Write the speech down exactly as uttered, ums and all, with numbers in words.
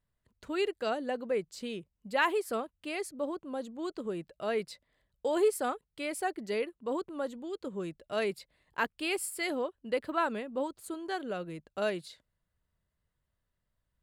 थुड़ि कऽ लगबैत छी जाहिसँ केश बहुत मजबूत होइत अछि, ओहिसँ केशक जड़ि बहुत मजबूत होइत अछि आ केश सेहो देखबामे बहुत सुन्दर लगैत अछि।